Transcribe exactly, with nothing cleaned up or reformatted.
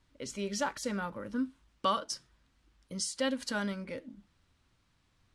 It's the exact same algorithm, but instead of turning